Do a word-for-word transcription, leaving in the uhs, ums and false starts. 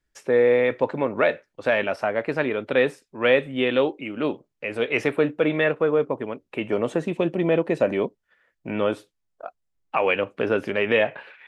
este Pokémon Red, o sea, de la saga que salieron tres, Red, Yellow y Blue. Eso, ese fue el primer juego de Pokémon, que yo no sé si fue el primero que salió, no es... Ah, bueno, pues hazte una idea.